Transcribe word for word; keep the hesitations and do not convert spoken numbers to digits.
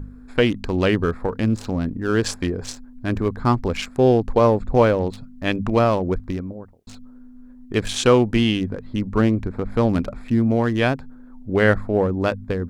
fate to labor for insolent Eurystheus, and to accomplish full twelve toils, and dwell with the immortals. If so be that he bring to fulfillment a few more yet, wherefore let there